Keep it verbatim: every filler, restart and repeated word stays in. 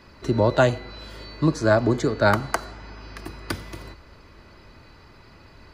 thì bó tay, mức giá bốn triệu tám.